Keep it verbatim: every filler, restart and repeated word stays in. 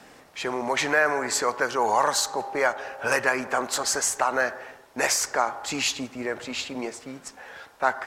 Všemu možnému, když si otevřou horoskopy a hledají tam, co se stane dneska, příští týden, příští měsíc, tak